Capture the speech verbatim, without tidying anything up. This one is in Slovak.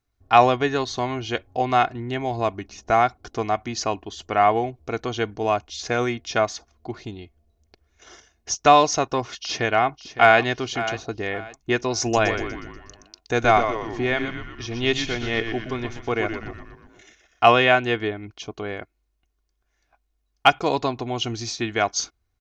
Ale vedel som, že ona nemohla byť tá, kto napísal tú správu, pretože bola celý čas v kuchyni. Stalo sa to včera a ja netuším, čo sa deje. Je to zlé. Teda viem, že niečo nie je úplne v poriadku. Ale ja neviem, čo to je. Ako o tomto môžem zistiť viac?